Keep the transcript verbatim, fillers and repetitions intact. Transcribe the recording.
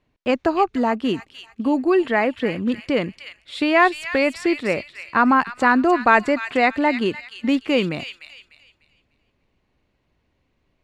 ᱮᱛᱚᱦᱚᱵ ᱞᱟᱹᱜᱤᱫ, Google drive ᱨᱮ ᱢᱤᱫᱴᱟᱝ ᱥᱮᱭᱟᱨ ᱥᱯᱨᱮᱰᱥᱤᱴ ᱨᱮ ᱟᱢᱟᱜ ᱪᱟᱸᱫᱳ ᱵᱟᱡᱮᱴ ᱴᱨᱮᱠ ᱞᱟᱹᱜᱤᱫ ᱨᱤᱠᱟᱹᱭ ᱢᱮ ᱾